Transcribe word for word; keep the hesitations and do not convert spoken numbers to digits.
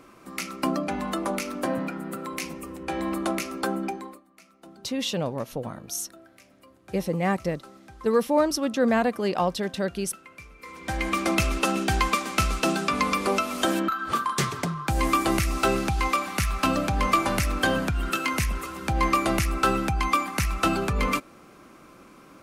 Constitutional reforms. If enacted, the reforms would dramatically alter Turkey's